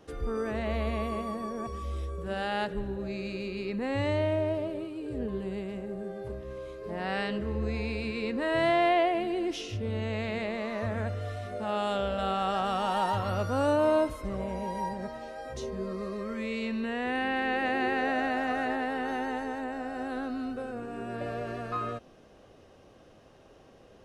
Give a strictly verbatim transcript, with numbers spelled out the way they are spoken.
prayer that we may live and we may share a love affair to remember.